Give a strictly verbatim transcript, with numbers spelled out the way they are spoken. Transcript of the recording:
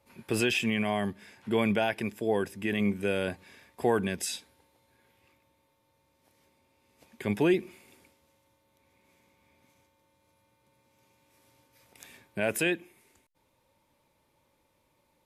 positioning arm going back and forth, getting the coordinates. Complete. That's it.